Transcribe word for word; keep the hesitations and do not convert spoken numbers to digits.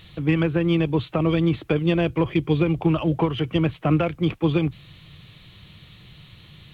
vymezení nebo stanovení zpevněné plochy pozemku na úkor, řekněme, standardních pozemků